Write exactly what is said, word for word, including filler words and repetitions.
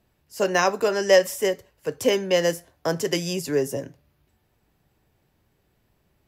So now we're going to let it sit for ten minutes until the yeast risen.